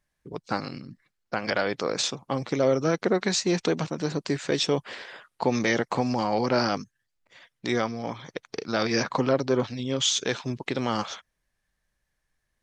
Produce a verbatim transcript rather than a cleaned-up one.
algo tan, tan grave y todo eso. Aunque la verdad creo que sí estoy bastante satisfecho con ver cómo ahora, digamos, eh, la vida escolar de los niños es un poquito más